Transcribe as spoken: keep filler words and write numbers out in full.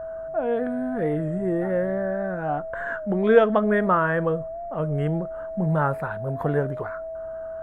ไอ้เหี้ยมึงเลือกบ้างได้ไหมมึงเอางี้มึงมาสายมึงคนเลือกดีกว่า